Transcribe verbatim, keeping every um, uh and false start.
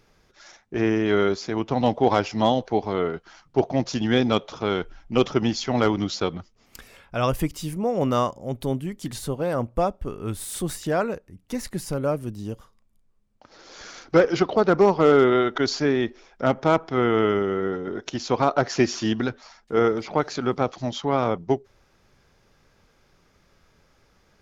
Et euh, c'est autant d'encouragement pour, euh, pour continuer notre, euh, notre mission là où nous sommes. Alors effectivement, on a entendu qu'il serait un pape euh, social. Qu'est-ce que cela veut dire ? Ben, je crois d'abord euh, que c'est un pape euh, qui sera accessible. Euh, je crois que le pape François a beaucoup